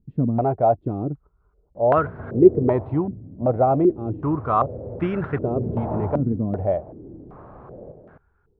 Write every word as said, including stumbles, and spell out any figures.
شبانہ کا چار اور نک میتھیو اور رامی عاشور کا تین خطاب جیتنے کا ریکارڈ ہے۔